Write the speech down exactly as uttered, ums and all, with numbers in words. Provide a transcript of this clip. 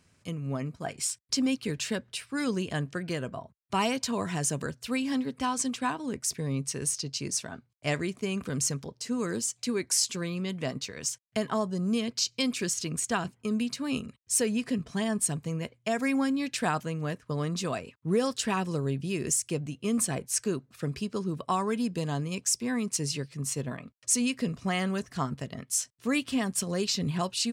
in one place to make your trip truly unforgettable. Viator has over three hundred thousand travel experiences to choose from. Everything from simple tours to extreme adventures and all the niche, interesting stuff in between. So you can plan something that everyone you're traveling with will enjoy. Real traveler reviews give the inside scoop from people who've already been on the experiences you're considering. So you can plan with confidence. Free cancellation helps you